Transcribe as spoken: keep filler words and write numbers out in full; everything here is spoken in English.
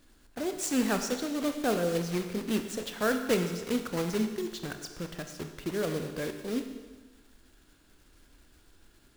I don't see how such a little fellow as you can eat such hard things as acorns and beechnuts, protested Peter a little doubtfully.